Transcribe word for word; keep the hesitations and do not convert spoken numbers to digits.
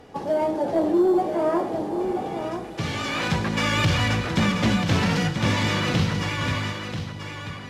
แรงขอเชิญที่นี่นะคะเชิญที่นี่นะคะ